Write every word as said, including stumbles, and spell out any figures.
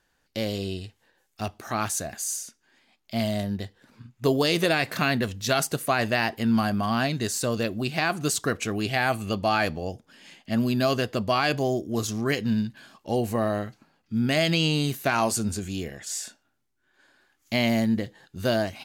a a process. And the way that I kind of justify that in my mind is so that we have the scripture, we have the Bible, and we know that the Bible was written over many thousands of years. And the